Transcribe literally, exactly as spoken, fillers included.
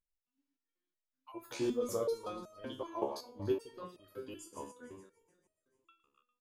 Aufkleber sollte man, wenn überhaupt, mittig auf die P Ds aufbringen.